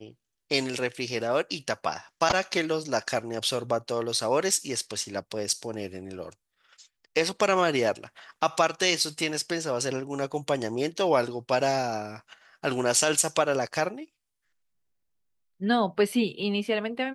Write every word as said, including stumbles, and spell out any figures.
en el refrigerador y tapada para que los, la carne absorba todos los sabores y después sí la puedes poner en el horno. Eso para marearla. Aparte de eso, ¿tienes pensado hacer algún acompañamiento o algo para alguna salsa para la carne? No, pues sí, inicialmente